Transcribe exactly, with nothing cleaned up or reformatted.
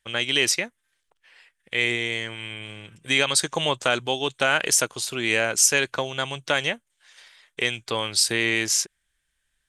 una iglesia. Em, digamos que como tal, Bogotá está construida cerca a una montaña, entonces